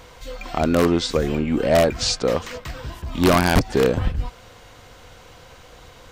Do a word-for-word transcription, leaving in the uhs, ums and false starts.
I noticed like when you add stuff, you don't have to